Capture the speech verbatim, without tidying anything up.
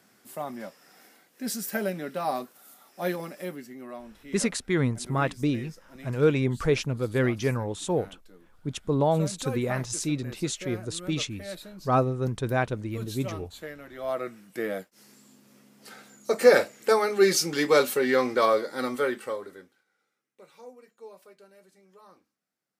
from you. This is telling your dog, I own everything around here. This experience might be an early impression of a very general sort, which belongs to the antecedent history of the species rather than to that of the individual. Okay, that went reasonably well for a young dog, and I'm very proud of him. But how would it go if I'd done everything wrong?